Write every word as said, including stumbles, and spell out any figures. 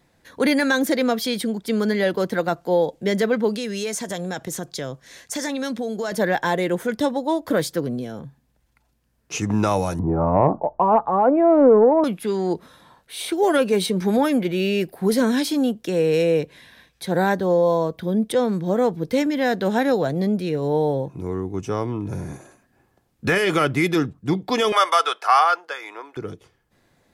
우리는 망설임 없이 중국집 문을 열고 들어갔고 면접을 보기 위해 사장님 앞에 섰죠. 사장님은 봉구와 저를 아래로 훑어보고 그러시더군요. 집 나왔냐? 아, 아니요. 저 시골에 계신 부모님들이 고생하시니까 저라도 돈 좀 벌어 보탬이라도 하려고 왔는데요. 놀고 잡네. 내가 니들 눈구녕만 봐도 다 안다 이놈들아.